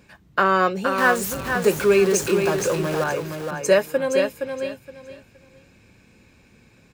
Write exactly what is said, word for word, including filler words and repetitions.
Um, he, um, has he has the greatest, the greatest impact, impact on my life. On my life. Definitely, definitely. definitely.